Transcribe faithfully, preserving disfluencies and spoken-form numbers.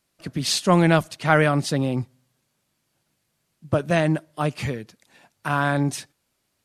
I could be strong enough to carry on singing, but then I could. And